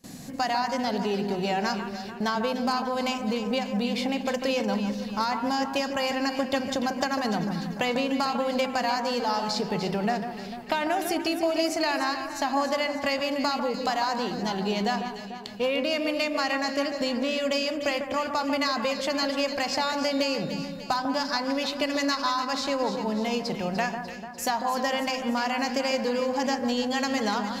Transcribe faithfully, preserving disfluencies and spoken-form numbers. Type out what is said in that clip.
പരാതി നൽകിയിരിക്കുകയാണ്. നവീൻ ബാബുവിനെ ദിവ്യ ഭീഷണിപ്പെടുത്തിയെന്നും ആത്മഹത്യാ പ്രേരണ കുറ്റം ചുമത്തണമെന്നും പ്രവീൺ ബാബുവിന്റെ പരാതിയിൽ ആവശ്യപ്പെട്ടിട്ടുണ്ട്. കണ്ണൂർ സിറ്റി പോലീസിലാണ് സഹോദരൻ പ്രവീൺ ബാബു പരാതി നൽകിയത്. എ ഡി എമ്മിന്റെ മരണത്തിൽ ദിവ്യയുടെയും പെട്രോൾ പമ്പിന് അപേക്ഷ നൽകിയ പ്രശാന്തിന്റെയും പങ്ക് അന്വേഷിക്കണമെന്ന ആവശ്യവും ഉന്നയിച്ചിട്ടുണ്ട്. സഹോദരന്റെ മരണത്തിലെ ദുരൂഹത നീങ്ങണമെന്ന്